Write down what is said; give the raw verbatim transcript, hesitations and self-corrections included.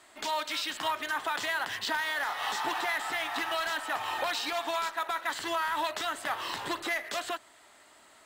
Igual de xis nove na favela, já era, porque é sem ignorância. Hoje eu vou acabar com a sua arrogância, porque eu sou